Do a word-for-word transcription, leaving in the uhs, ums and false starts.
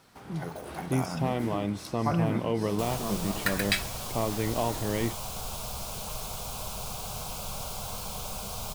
These timelines sometimes overlap with each other, causing alterations.